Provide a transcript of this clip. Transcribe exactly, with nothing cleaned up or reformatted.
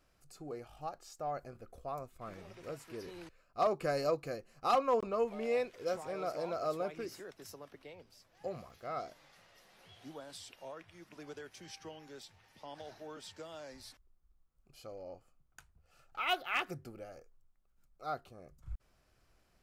to a hot start in the qualifying. Let's get it. Okay, okay. I don't know no man that's in the in the Olympics. Here at this Olympic Games. Oh my God. U S arguably with their two strongest pommel horse guys. Show off. I I could do that. I can't.